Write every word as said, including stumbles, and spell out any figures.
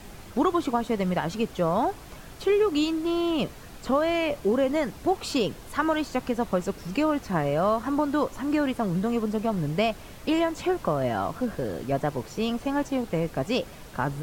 물어보시고 하셔야 됩니다. 아시겠죠? 칠육이이 님, 저의 올해는 복싱 삼월에 시작해서 벌써 구 개월 차예요. 한 번도 삼 개월 이상 운동해 본 적이 없는데 일 년 채울 거예요. 흐흐. 여자 복싱 생활체육대회까지 가즈